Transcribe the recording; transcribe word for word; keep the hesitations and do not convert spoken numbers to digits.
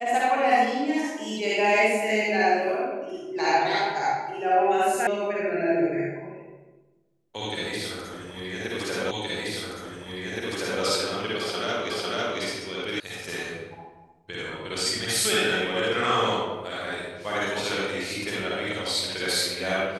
Pasa por la niña y llega ese ladrón y la mata y la va pasando, pero no la logra coger. Ok, suena también muy bien. ¿Te gusta, ok, suena también muy bien. ¿Te gusta el nombre? ¿O sonar? ¿O sonar? ¿O ese tipo de películas? Este, pero, pero sí me suena igual, pero no. Hay varias cosas que dijiste en la película, me siento similar.